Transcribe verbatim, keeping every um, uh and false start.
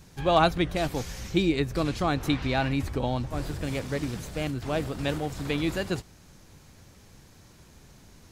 As well, has to be careful. He is going to try and T P out, and he's gone. He's just going to get ready with spam as well. But the Metamorphosis being used. That just